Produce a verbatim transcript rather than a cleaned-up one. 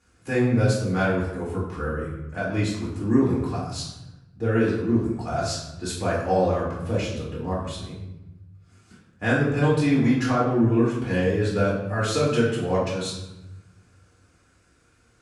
thing that's the matter with Gopher Prairie, at least with the ruling class. There is a ruling class, despite all our professions of democracy. And the penalty we tribal rulers pay is that our subjects watch us